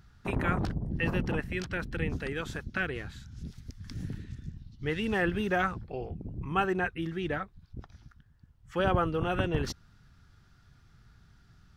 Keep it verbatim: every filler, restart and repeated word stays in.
es de trescientas treinta y dos hectáreas. Medina Elvira o Madinat Elvira fue abandonada en el